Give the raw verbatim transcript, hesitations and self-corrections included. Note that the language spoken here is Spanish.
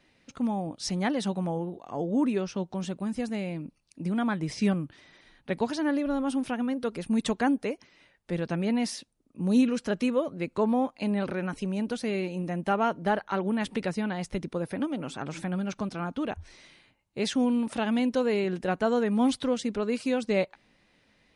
como señales o como augurios o consecuencias de, de una maldición. Recoges en el libro además un fragmento que es muy chocante, pero también es muy ilustrativo de cómo en el Renacimiento se intentaba dar alguna explicación a este tipo de fenómenos, a los fenómenos contra natura. Es un fragmento del Tratado de Monstruos y Prodigios de